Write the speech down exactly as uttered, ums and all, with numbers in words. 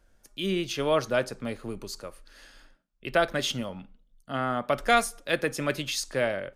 и чего ждать от моих выпусков. Итак, начнем. Подкаст — это тематическое